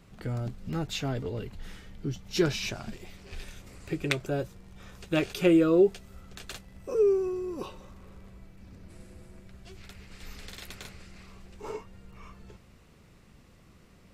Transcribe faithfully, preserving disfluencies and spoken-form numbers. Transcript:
God, not shy, but like it was just shy. Picking up that that K O. Oh.